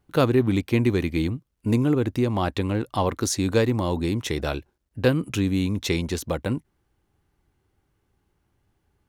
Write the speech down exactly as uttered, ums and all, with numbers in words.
നിങ്ങൾക്ക് അവരെ വിളിക്കേണ്ടി വരികയും നിങ്ങൾ വരുത്തിയ മാറ്റങ്ങൾ അവർക്ക് സ്വീകാര്യമാവുകയും ചെയ്താൽ 'ഡൺ റിവ്യൂയിംഗ് ചേഞ്ചസ്' ബട്ടൺ